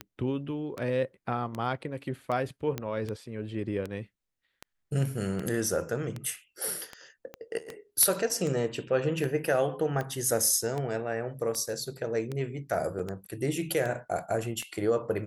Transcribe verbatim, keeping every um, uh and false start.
tudo é a máquina que faz por nós, assim, eu diria, né? Uhum, exatamente. Só que assim, né, tipo, a gente vê que a automatização, ela é um processo que ela é inevitável, né? Porque desde que a, a, a gente criou a, prim-